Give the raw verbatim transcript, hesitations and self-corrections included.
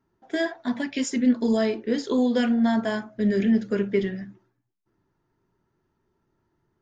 Ата кесибин улай өз уулдарына да өнөрүн өткөрүп берүүгө.